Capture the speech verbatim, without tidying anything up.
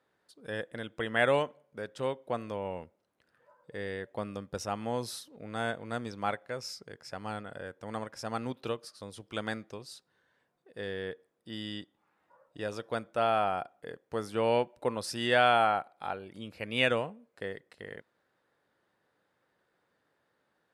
Eh, en el primero, de hecho, cuando, eh, cuando empezamos una, una de mis marcas, eh, que se llama, eh, tengo una marca que se llama Nutrox, que son suplementos, eh, y, y haz de cuenta, eh, pues yo conocía al ingeniero que... que